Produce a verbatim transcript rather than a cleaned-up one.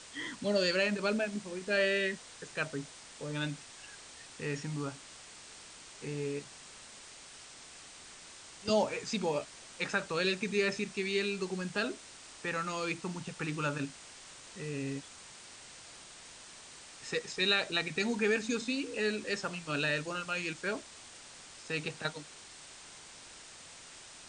Bueno, de Brian De Palma, mi favorita es Scarface, obviamente, eh, sin duda. Eh, no, eh, sí, po, exacto, él es el que te iba a decir que vi el documental, pero no he visto muchas películas de él. Eh, sé, sé la, la que tengo que ver sí o sí, el- esa misma, la del bueno, el malo y el feo. Sé que está